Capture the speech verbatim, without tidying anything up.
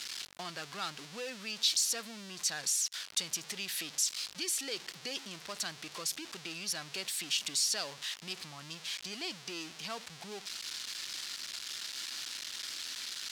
underground wey reach seven meters twenty-three feet. This lake dey important because people dey use am get fish to sell, make money. The lake dey help grow